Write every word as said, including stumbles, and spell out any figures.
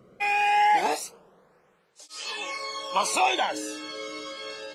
Was? Was soll das?